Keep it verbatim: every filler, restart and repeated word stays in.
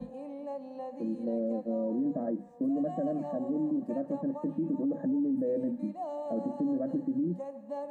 ينفع تقول له مثلا حلل لي، تبعت مثلا اكسل شيت وتقول له حلل لي البيانات دي، او تكتب له ابعت له سي في